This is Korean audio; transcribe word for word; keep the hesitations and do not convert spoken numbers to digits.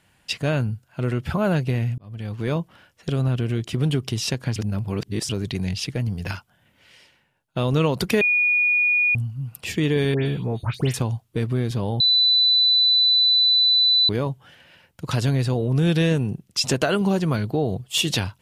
시간 하루를 평안하게 마무리하고요. 새로운 하루를 기분 좋게 시작할 수 있는 보러 드리는 시간입니다. 아, 오늘은 어떻게 휴일을 뭐 밖에서 외부에서 고요. 또 가정에서 오늘은 진짜 다른 거 하지 말고 쉬자.